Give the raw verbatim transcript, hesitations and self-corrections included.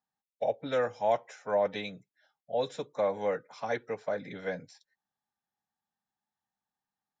Popular hot rodding also covered high-profile events.